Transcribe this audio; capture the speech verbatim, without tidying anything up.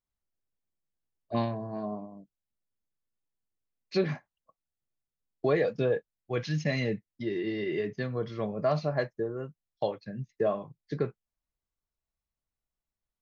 嗯，这我也对，我之前也也也也见过这种，我当时还觉得好神奇啊，这个